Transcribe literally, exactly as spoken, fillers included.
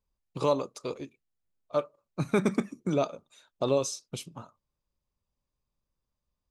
غلط. أر- لا. خلاص مش مع.